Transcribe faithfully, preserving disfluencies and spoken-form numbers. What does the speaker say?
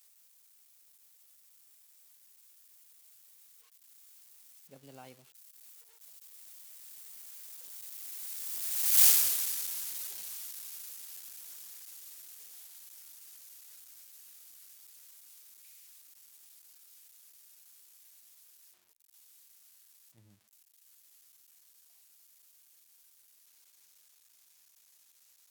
يا ابن اللعيبة. مهم.